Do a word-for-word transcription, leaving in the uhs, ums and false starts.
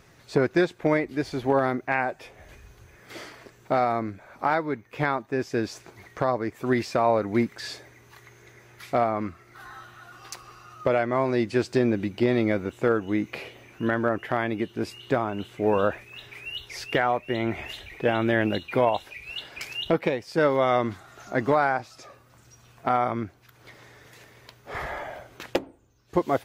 So at this point, this is where I'm at. Um, I would count this as probably three solid weeks. Um, but I'm only just in the beginning of the third week. Remember, I'm trying to get this done for scalloping down there in the Gulf. Okay, so um, I glassed. Um, put my